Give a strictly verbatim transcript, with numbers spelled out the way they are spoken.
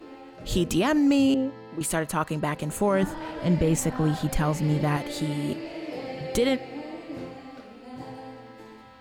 He D M'd me, we started talking back and forth, and basically he tells me that he didn't